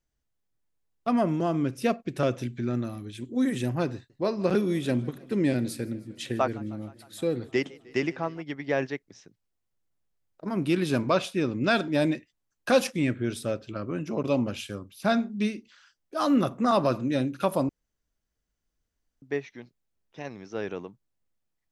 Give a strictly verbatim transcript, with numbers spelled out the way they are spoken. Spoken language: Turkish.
Tamam Muhammed, yap bir tatil planı abicim. Uyuyacağım hadi. Vallahi uyuyacağım. Bıktım yani senin bu Bak, şeylerinden artık. Söyle. del- delikanlı gibi gelecek misin? Tamam, geleceğim. Başlayalım. Nerede yani, kaç gün yapıyoruz tatil abi? Önce oradan başlayalım. Sen bir, bir anlat, ne yapalım yani kafanda. Beş gün kendimizi ayıralım.